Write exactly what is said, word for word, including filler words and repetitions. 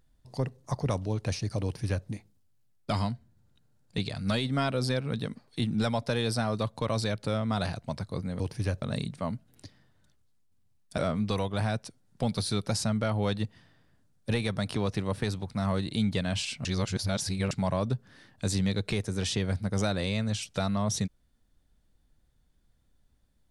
akkor, akkor abból tessék adót fizetni. Aha. Igen. Na így már azért, hogy így lematerializálod, akkor azért már lehet matekozni. Adót fizetni. Így van. Dolog lehet. Pont azt jutott eszembe, hogy régebben ki volt írva a Facebooknál, hogy ingyenes zsizas marad. Ez így még a kétezres éveknek az elején, és utána szinte